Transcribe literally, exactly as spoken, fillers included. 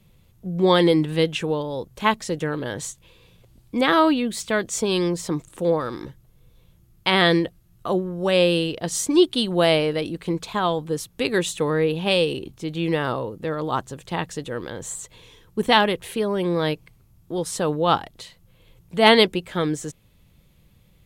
one individual taxidermist. Now you start seeing some form and a way, a sneaky way that you can tell this bigger story, hey, did you know there are lots of taxidermists, without it feeling like, well, so what? Then it becomes